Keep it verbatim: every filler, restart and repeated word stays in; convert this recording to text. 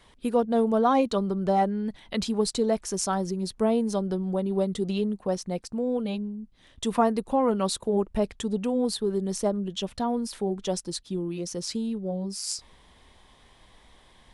He got no more light on them then, and he was still exercising his brains on them when he went to the inquest next morning, to find the coroner's court packed to the doors with an assemblage of townsfolk just as curious as he was.